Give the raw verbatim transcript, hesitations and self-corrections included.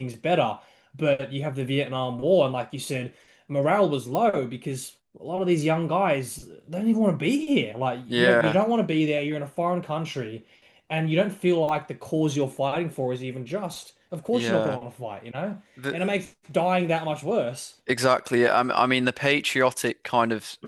things better. But you have the Vietnam War, and like you said, morale was low because a lot of these young guys don't even want to be here. Like, you yeah. don't, you don't want to be there. You're in a foreign country, and you don't feel like the cause you're fighting for is even just. Of course, yeah. you're not going to want to fight, you know, the, and it makes dying that much worse. Exactly. I, I mean, the patriotic kind of